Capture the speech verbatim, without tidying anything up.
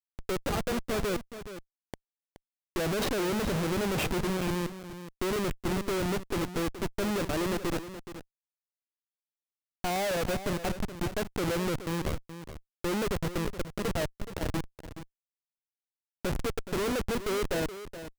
يا باشا بقول لك احنا بقينا مشهورين، بقينا مشهورين كده، الناس بتتكلم علينا كده. اه يا باشا محدش بيفكر لما تقول بقول لك احنا بنتكلم عليك، بس بقول لك انت ايه ده؟